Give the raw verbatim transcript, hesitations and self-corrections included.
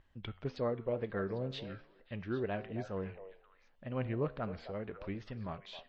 He took the sword by the girdle in sheath, and drew it out easily. And when he looked on the sword, it pleased him much.